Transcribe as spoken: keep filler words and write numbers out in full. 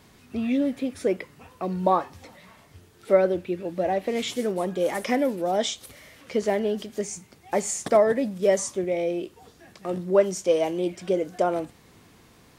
it usually takes like a month for other people, but I finished it in one day. I kind of rushed because I didn't get this. I started yesterday on Wednesday. I need to get it done on